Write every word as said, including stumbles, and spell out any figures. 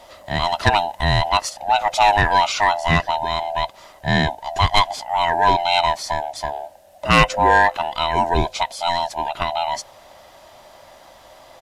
uh, coming uh, next week or two. We're not really sure exactly when, but um, that, that's uh, rolling in of some, some patchwork and, and overlay chip seals we kind of noticed.